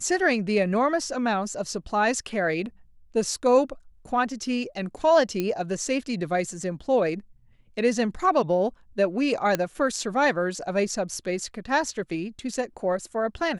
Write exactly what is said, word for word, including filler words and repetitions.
Considering the enormous amounts of supplies carried, the scope, quantity, and quality of the safety devices employed, it is improbable that we are the first survivors of a subspace catastrophe to set course for a planet.